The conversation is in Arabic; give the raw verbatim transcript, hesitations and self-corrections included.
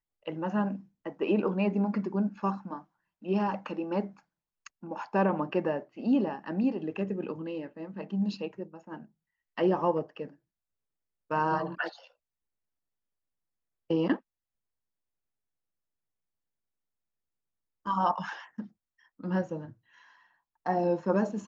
مثلا قد ايه الاغنيه دي ممكن تكون فخمه، ليها كلمات محترمه كده تقيله، امير اللي كاتب الاغنيه فاهم، فاكيد مش هيكتب مثلا اي عبط كده. ف ايه. اه مثلا. آه فبس